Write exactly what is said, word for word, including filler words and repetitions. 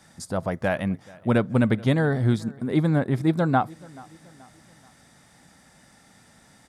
stuff like that. And when a when a beginner who's even the, if, if they're not